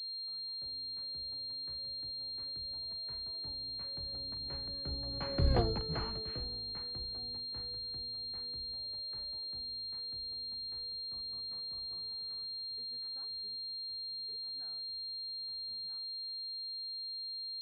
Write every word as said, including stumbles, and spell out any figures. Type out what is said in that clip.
If it's fashion, it's not.